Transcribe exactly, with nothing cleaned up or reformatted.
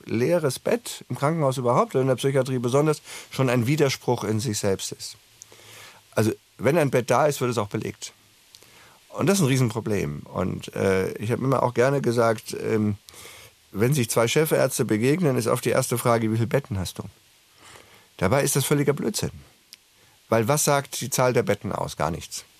leeres Bett im Krankenhaus überhaupt oder in der Psychiatrie besonders schon ein Widerspruch in sich selbst ist. Also wenn ein Bett da ist, wird es auch belegt. Und das ist ein Riesenproblem. Und äh, ich habe immer auch gerne gesagt, ähm, wenn sich zwei Chefärzte begegnen, ist oft die erste Frage, wie viele Betten hast du? Dabei ist das völliger Blödsinn. Weil was sagt die Zahl der Betten aus? Gar nichts.